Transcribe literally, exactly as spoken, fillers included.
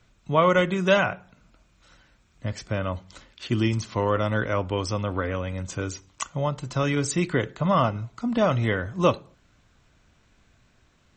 Why would I do that? Next panel. She leans forward on her elbows on the railing and says, I want to tell you a secret. Come on, come down here. Look.